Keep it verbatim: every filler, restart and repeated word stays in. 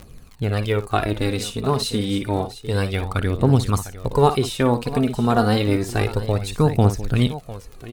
柳岡 エルエルシー の シーイーオー、柳岡亮と申します。僕は一生お客に困らないウェブサイト構築をコンセプトに、